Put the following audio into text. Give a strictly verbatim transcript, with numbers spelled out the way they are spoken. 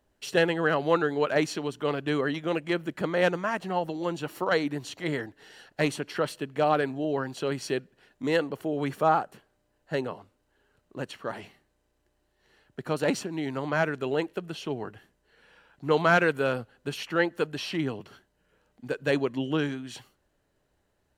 standing around wondering what Asa was going to do. Are you going to give the command? Imagine all the ones afraid and scared. Asa trusted God in war, and so he said, men, before we fight, hang on, let's pray. Because Asa knew no matter the length of the sword, no matter the, the strength of the shield, that they would lose